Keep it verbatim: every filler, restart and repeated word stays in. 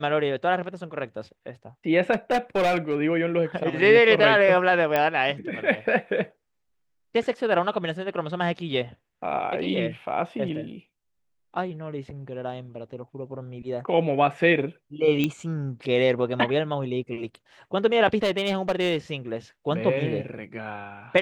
Mallory, todas las respuestas son correctas. Esta. Si esa está es por algo, digo yo en los exámenes. Sí, sí, literal, en plan de voy a darle a esto. Porque... ¿Qué sexo dará una combinación de cromosomas equis y? Ay, X Y. Fácil. Este. Ay, no, le di sin querer a hembra, te lo juro por mi vida. ¿Cómo va a ser? Le di sin querer, porque moví el mouse y le di clic. ¿Cuánto mide la pista de tenis en un partido de singles? ¿Cuánto mide? Verga.